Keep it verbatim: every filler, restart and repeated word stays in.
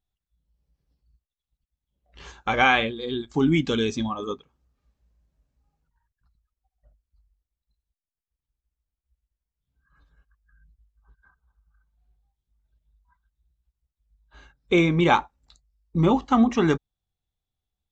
Acá el, el fulbito le decimos nosotros. Eh, mira, me gusta mucho el